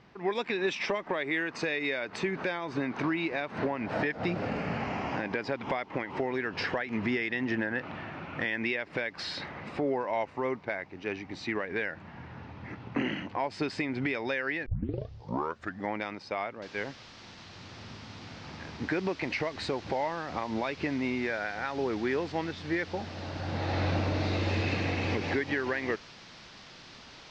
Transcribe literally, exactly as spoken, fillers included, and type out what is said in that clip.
We're looking at this truck right here. It's a uh, two thousand three F one fifty. Uh, it does have the five point four liter Triton V eight engine in it and the F X four off-road package, as you can see right there. Also seems to be a Lariat going down the side right there. Good looking truck so far. I'm liking the uh, alloy wheels on this vehicle with Goodyear Wrangler